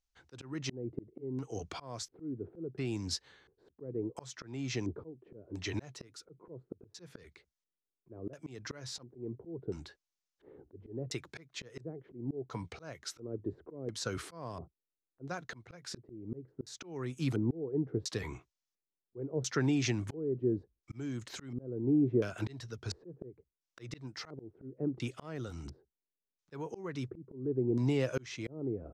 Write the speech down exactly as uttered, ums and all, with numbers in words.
that originated in or passed through the Philippines, spreading Austronesian culture and genetics across the Pacific. Now let me address something important. The genetic picture is actually more complex than I've described so far, and that complexity makes the story even more interesting. When Austronesian voyagers moved through Melanesia and into the Pacific, they didn't travel through empty islands. There were already people living in near Oceania,